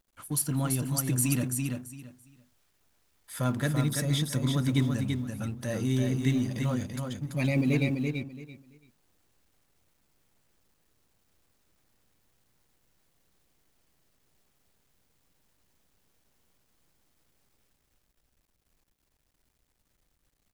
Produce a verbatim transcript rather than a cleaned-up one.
في وسط الميه، في وسط جزيره. فبجد نفسي اعيش التجربه دي جدا. فانت ايه الدنيا، ايه رايك؟ ممكن هنعمل ايه؟